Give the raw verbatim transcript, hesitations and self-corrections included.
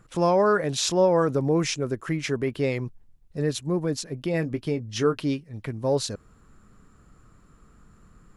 Slower and slower the motion of the creature became, and its movements again became jerky and convulsive.